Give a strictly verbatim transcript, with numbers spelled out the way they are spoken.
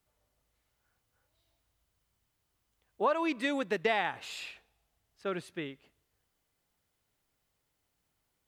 What do we do with the dash, so to speak?